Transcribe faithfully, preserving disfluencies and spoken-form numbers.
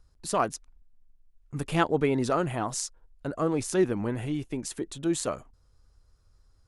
Besides, the Count will be in his own house and only see them when he thinks fit to do so.